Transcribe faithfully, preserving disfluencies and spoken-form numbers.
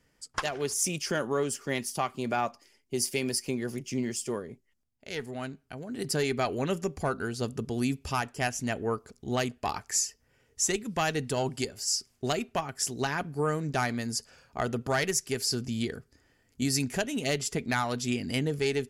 That was C. Trent Rosecrans talking about his famous Ken Griffey Junior story. Hey everyone, I wanted to tell you about one of the partners of the Believe Podcast Network, Lightbox. Say goodbye to dull gifts. Lightbox lab-grown diamonds are the brightest gifts of the year. Using cutting-edge technology and innovative